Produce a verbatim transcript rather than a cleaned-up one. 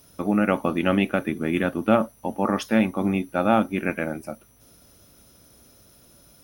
Eguneroko dinamikatik begiratuta, oporrostea inkognita da Agirrerentzat.